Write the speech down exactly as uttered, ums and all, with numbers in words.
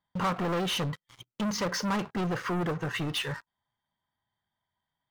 population, insects might be the food of the future.